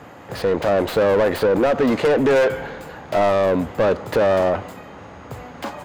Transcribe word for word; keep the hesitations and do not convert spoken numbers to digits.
at the same time. So like I said, not that you can't do it, um, but uh,